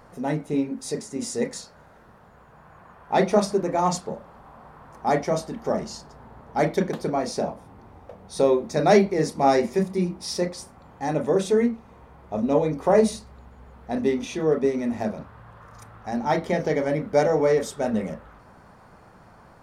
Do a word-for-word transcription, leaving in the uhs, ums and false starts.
to nineteen sixty-six, I trusted the gospel. I trusted Christ. I took it to myself. So tonight is my fifty-sixth anniversary of knowing Christ and being sure of being in heaven. And I can't think of any better way of spending it.